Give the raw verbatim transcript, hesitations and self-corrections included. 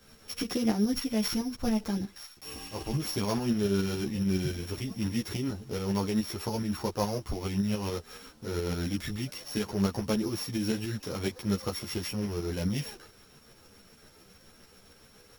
C'était leur motivation pour la tendance. Alors pour nous, c'est vraiment une, une, une vitrine. Euh, on organise ce forum une fois par an pour réunir euh, les publics. C'est-à-dire qu'on accompagne aussi les adultes avec notre association euh, la M I F.